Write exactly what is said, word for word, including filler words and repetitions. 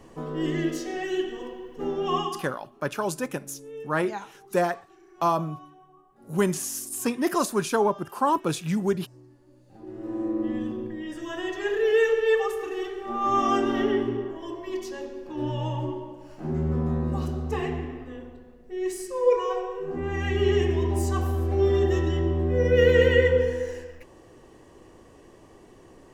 Carol by Charles Dickens, right? Yeah. That um, when Saint Nicholas would show up with Krampus, you would